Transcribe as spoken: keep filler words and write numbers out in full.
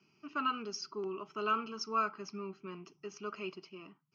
The Fernandez School of the Landless Workers Movement is located here.